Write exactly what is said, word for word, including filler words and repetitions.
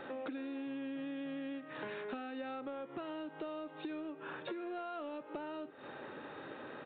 Glee, I am a part of you, you are a part